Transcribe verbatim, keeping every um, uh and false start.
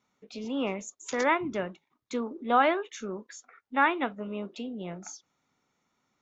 Mutineers surrendered to loyal troops, nine of the mutineers.